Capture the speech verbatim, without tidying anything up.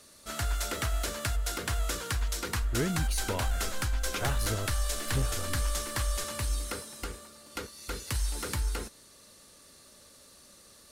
Remix by Shahzod Tehrani.